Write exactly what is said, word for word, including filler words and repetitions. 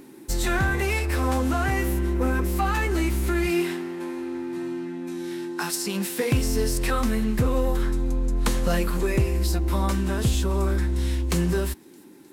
Journey called life, where I'm finally free. I've seen faces come and go, like waves upon the shore. In the